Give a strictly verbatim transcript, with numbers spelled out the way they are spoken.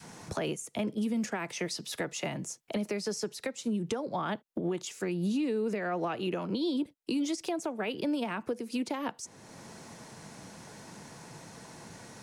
place and even tracks your subscriptions. And if there's a subscription you don't want, which for you, there are a lot you don't need, you can just cancel right in the app with a few taps.